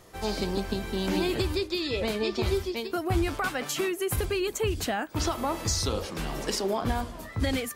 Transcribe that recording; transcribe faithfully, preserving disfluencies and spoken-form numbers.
But when your brother chooses to be your teacher... What's up, bro? It's sir from now. It's a what now? Then it's